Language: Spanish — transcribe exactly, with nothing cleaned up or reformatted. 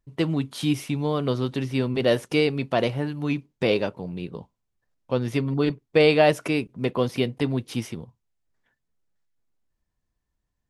Muchísimo nosotros decimos, mira, es que mi pareja es muy pega conmigo. Cuando decimos muy pega es que me consiente muchísimo.